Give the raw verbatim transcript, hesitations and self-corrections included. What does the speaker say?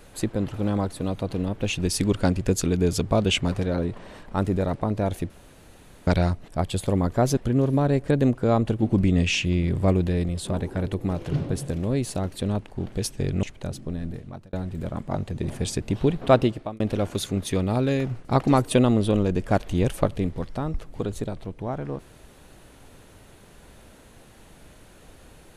Pentru că noi am acționat toată noaptea și desigur cantitățile de zăpadă și materiale antiderapante ar fi care acestor macaze. Prin urmare, credem că am trecut cu bine și valul de ninsoare care tocmai a trecut peste noi, s-a acționat cu peste, nu știu putea spune, de materiale antiderapante de diverse tipuri. Toate echipamentele au fost funcționale. Acum acționăm în zonele de cartier, foarte important, curățirea trotuarelor.